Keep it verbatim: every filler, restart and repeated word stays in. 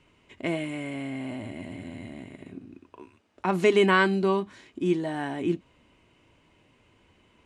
eh, avvelenando il, il